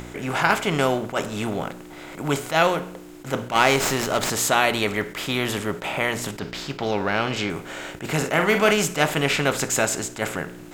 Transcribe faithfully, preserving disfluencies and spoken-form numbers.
You have to know what you want. Without the biases of society, of your peers, of your parents, of the people around you. Because everybody's definition of success is different.